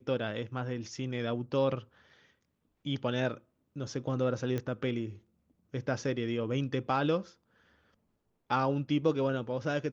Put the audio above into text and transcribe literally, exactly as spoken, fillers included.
directora, es más del cine de autor y poner, no sé cuándo habrá salido esta peli, esta serie, digo, veinte palos a un tipo que, bueno, pues vos sabés que